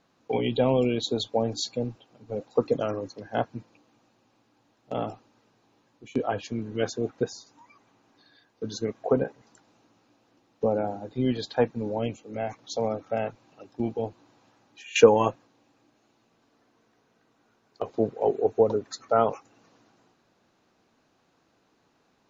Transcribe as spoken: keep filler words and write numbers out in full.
But when you download it, it says wineskin. I'm going to click it, I don't know what's going to happen. Uh, we should, I shouldn't be messing with this. So I'm just going to quit it. But uh, I think you just type in wine for Mac or something like that on Google. It should show up of, of, of what it's about.